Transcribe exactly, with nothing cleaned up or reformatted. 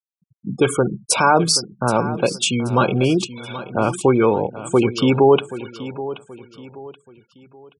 different tabs um, that you might need uh, for your for your keyboard.